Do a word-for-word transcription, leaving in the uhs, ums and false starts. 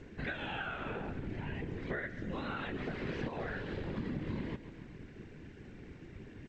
First one for the store.